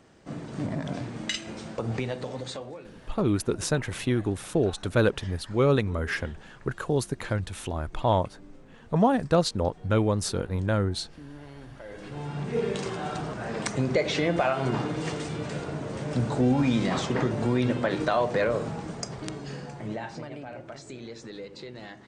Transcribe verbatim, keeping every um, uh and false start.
Proposed that the centrifugal force developed in this whirling motion would cause the cone to fly apart. And why it does not, no one certainly knows. Yung texture niya parang gooey na, super gooey na palitaw, pero ang lasa niya parang pastillas de leche na